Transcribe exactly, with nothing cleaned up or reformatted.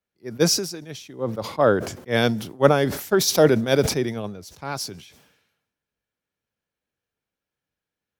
this is an issue of the heart. And when I first started meditating on this passage,